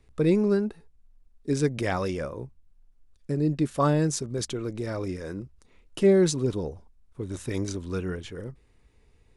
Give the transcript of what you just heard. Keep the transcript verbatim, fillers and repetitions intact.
But England is a Gallio, and in defiance of Mister Le Gallienne, cares little for the things of literature.